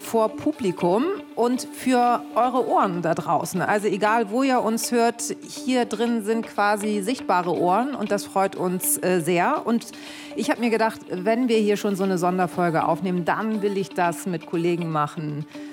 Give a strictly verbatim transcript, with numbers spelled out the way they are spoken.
vor Publikum und für eure Ohren da draußen. Also egal, wo ihr uns hört, hier drin sind quasi sichtbare Ohren und das freut uns äh, sehr. Und ich habe mir gedacht, wenn wir hier schon so eine Sonderfolge aufnehmen, dann will ich das mit Kollegen machen,